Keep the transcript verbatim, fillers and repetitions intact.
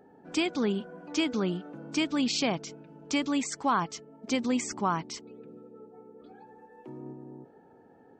Diddly, diddly, diddly shit, diddly squat, diddly squat.